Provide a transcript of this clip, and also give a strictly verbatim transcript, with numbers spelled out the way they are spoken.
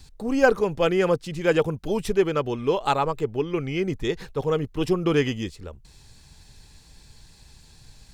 Courier company আমার চিঠিটা যখন পৌঁছে দেবে না বলল আর আমাকে বলল নিয়ে নিতে, তখন আমি প্রচণ্ড রেগে গিয়েছিলাম।